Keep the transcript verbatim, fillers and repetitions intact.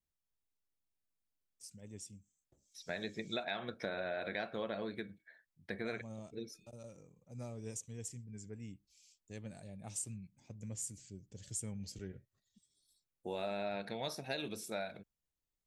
اسماعيل ياسين. اسماعيل ياسين؟ لا يا عم، انت رجعت ورا قوي كده. انت كده لا رجعت ما خالص. آه، انا اسماعيل ياسين بالنسبه لي تقريبا يعني احسن حد مثل في تاريخ السينما المصريه. وكان ممثل حلو، بس